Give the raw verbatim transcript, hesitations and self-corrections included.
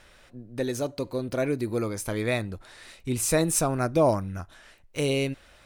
dell'esatto contrario di quello che sta vivendo, il senza una donna. E